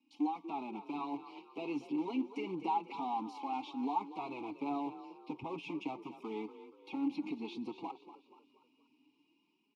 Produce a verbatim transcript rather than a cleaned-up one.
Locked On N F L. That is linkedin.com slash Locked On N F L to post your job for free. Terms and conditions apply.